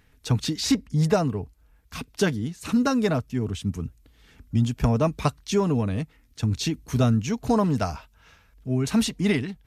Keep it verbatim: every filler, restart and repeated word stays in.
정치 십이 단으로 갑자기 삼 단계나 뛰어오르신 분, 민주평화당 박지원 의원의 정치 구단주 코너입니다. 오월 삼십일일